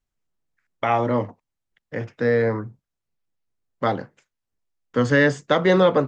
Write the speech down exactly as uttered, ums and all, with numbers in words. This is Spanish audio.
Ah, bro. Este, vale. Entonces, ¿estás viendo la pantalla?